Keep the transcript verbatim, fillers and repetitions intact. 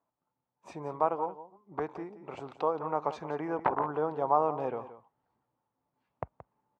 Sin embargo, Betty resultó en una ocasión herido por un león llamado Nero.